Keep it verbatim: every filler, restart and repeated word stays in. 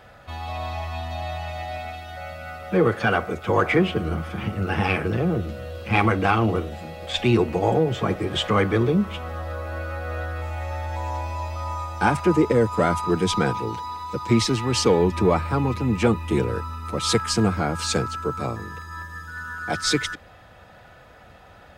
They were cut up with torches in the, in the hangar there and hammered down with steel balls like they destroy buildings. After the aircraft were dismantled, the pieces were sold to a Hamilton junk dealer for six and a half cents per pound. At sixty